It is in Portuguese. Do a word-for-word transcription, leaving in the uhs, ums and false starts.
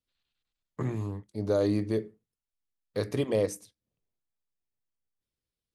E daí de- é trimestre.